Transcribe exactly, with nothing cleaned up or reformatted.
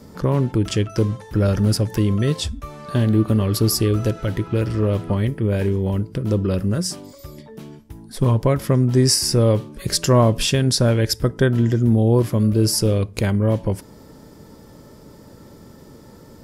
background to check the blurriness of the image, and you can also save that particular uh, point where you want the blurriness. So apart from these uh, extra options, I've expected a little more from this uh, camera performance.